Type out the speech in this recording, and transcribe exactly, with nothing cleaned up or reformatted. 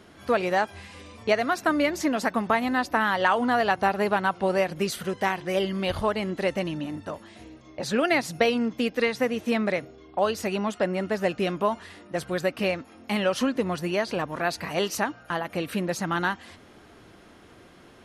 actualidad. Y además también, si nos acompañan hasta la una de la tarde, van a poder disfrutar del mejor entretenimiento. Es lunes veintitrés de diciembre. Hoy seguimos pendientes del tiempo después de que en los últimos días la borrasca Elsa, a la que el fin de semana